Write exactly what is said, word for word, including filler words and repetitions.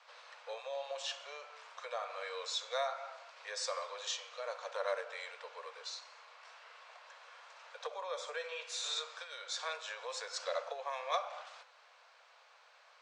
重々しく苦難の様子がイエス様ご自身から語られているところです。ところがそれに続くさんじゅうご節から後半は、